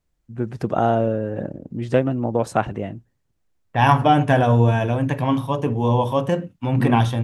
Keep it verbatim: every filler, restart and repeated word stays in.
ب- بتبقى مش دايما الموضوع سهل يعني. تعرف بقى انت لو لو انت كمان خاطب وهو خاطب، ممكن مم. عشان